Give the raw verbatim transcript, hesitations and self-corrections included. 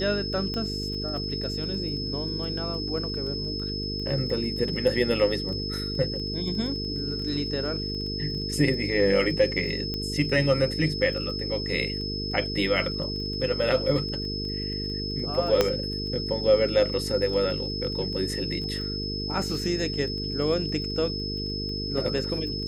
ya de tantas aplicaciones y no, no hay nada bueno que ver nunca. Ándale, y terminas viendo lo mismo, ¿no? Uh-huh, literal. Sí, dije ahorita que sí tengo Netflix, pero lo tengo que activar, ¿no? Pero me da hueva. Me, ah, pongo, a ver, sí. me pongo a ver La Rosa de Guadalupe, como dice el dicho. Ah, eso sí, de que luego en TikTok los ah, ves como en